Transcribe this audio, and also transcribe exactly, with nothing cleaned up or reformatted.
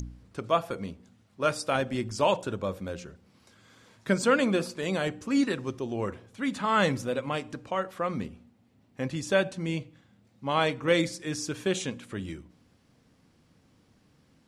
to buffet me, lest I be exalted above measure. Concerning this thing, I pleaded with the Lord three times that it might depart from me. And he said to me, my grace is sufficient for you,